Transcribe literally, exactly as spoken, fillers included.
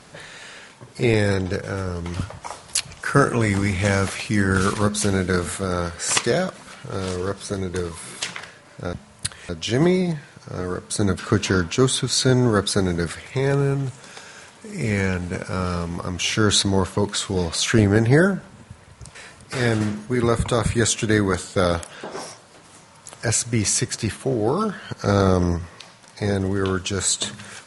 And um, currently we have here Representative uh, Stapp, uh, Representative uh, Jimmy, uh, Representative Co-Chair Josephson, Representative Hannan, and um, I'm sure some more folks will stream in here. And we left off yesterday with uh, S B sixty-four, um, and we were just